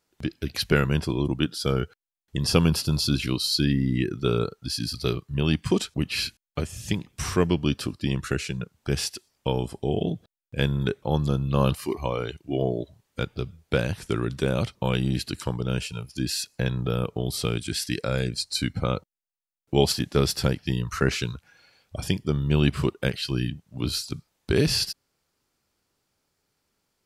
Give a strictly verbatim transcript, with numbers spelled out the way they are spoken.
experimental a little bit. So in some instances, you'll see the this is the milliput, which I think probably took the impression best of all. And on the nine-foot-high wall at the back, the redoubt, I used a combination of this and uh, also just the Aves two-part. Whilst it does take the impression, I think the milliput actually was the best.